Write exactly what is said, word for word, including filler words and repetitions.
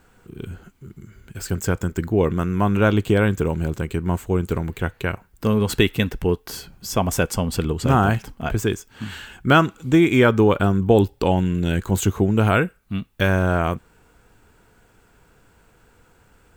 jag ska inte säga att det inte går, men man relikerar inte dem helt enkelt. Man får inte dem att kracka. De, de spikar inte på ett samma sätt som cellulosa. Nej, Nej. precis. Mm. Men det är då en bolt-on-konstruktion det här. Mm. Eh,